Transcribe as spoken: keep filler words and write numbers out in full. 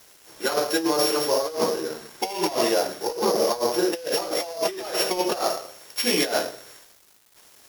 Yaptığı masraf alamadı yani. Olmadı yani. Olmadı. Altı, evet. Altı taş toprağı. Tüm yani.